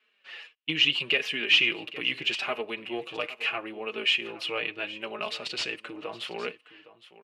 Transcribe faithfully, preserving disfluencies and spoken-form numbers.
Usually you can get through the shield, but you could just have a Windwalker like carry one of those shields, right, and then no one else has to save cooldowns for it.